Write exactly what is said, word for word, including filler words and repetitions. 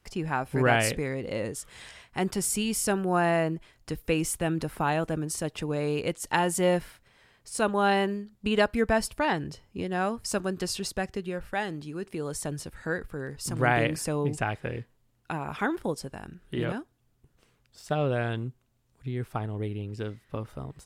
you have for right. that spirit is. And to see someone deface them, defile them in such a way, it's as if someone beat up your best friend, you know, someone disrespected your friend. You would feel a sense of hurt for someone right. being so exactly uh, harmful to them, yep. you know? So then, what are your final ratings of both films?